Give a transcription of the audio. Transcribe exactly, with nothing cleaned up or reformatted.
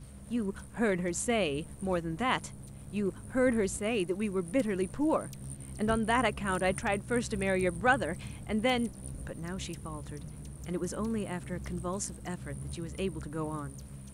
You heard her say more than that. You heard her say that we were bitterly poor. And on that account I tried first to marry your brother, and then... But now she faltered, and it was only after a convulsive effort that she was able to go on.